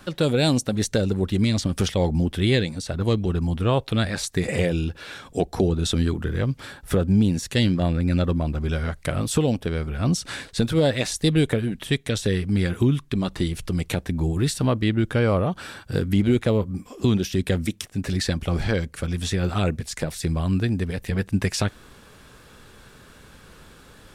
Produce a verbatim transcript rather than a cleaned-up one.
Helt överens när vi ställde vårt gemensamma förslag mot regeringen. Så här, det var ju både Moderaterna, S D, L och K D som gjorde det för att minska invandringen när de andra ville öka. Så långt är vi överens. Sen tror jag att S D brukar uttrycka sig mer ultimativt och mer kategoriskt än vad vi brukar göra. Vi brukar understryka vikten till exempel av högkvalificerad arbetskraftsinvandring. Det vet jag vet inte exakt